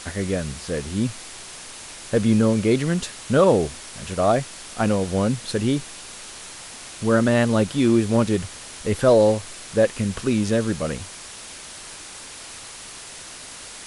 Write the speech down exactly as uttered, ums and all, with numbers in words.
Back again, said he. Have you no engagement? No, answered I. I know of one, said he. Where a man like you is wanted, a fellow that can please everybody.